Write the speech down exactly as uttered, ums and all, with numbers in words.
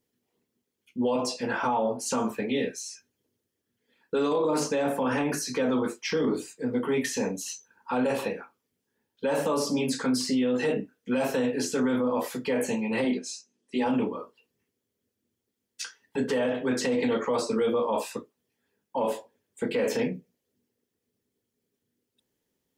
what and how something is. The Logos therefore hangs together with truth in the Greek sense, aletheia. Lethos means concealed, hidden. Lethe is the river of forgetting in Hades, the underworld. The dead were taken across the river of, of forgetting.